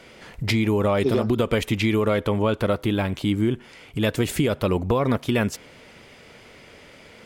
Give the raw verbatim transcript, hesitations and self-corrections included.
Giro rajton, igen. A budapesti Giro rajton Walter Attilán kívül, illetve egy fiatalok, Barna kilenc